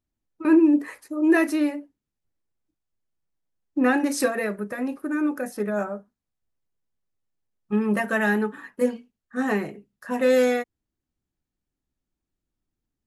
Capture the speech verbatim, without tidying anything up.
うん、同じ、なんでしょう、あれは豚肉なのかしら。うん、だからあの、で、はい、カレー、